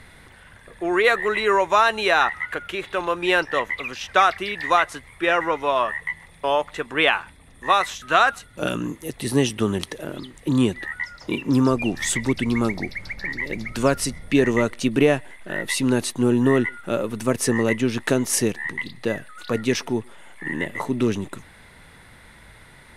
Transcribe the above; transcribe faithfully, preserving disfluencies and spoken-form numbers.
урегулирования каких-то моментов в штате двадцать первого октября. Вас ждать? Эм, ты знаешь, Дональд, эм, нет, не могу, в субботу не могу. двадцать первого октября э, в семнадцать ноль ноль э, в Дворце молодежи концерт будет, да, в поддержку э, художников.